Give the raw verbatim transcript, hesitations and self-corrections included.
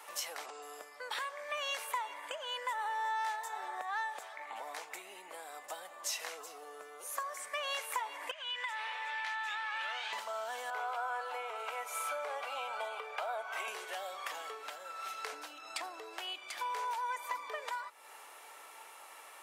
भन्ने सक्दिन म बिना बाँच्छु सोच्नै सक्दिन मायाले यसरी नै बाँधिराखन मिठो मिठो सपना